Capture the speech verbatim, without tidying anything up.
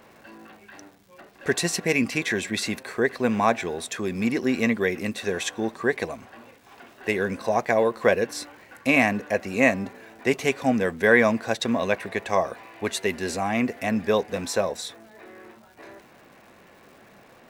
Participating teachers receive curriculum modules to immediately integrate into their school curriculum. They earn clock hour credits, and at the end, they take home their very own custom electric guitar, which they designed and built themselves.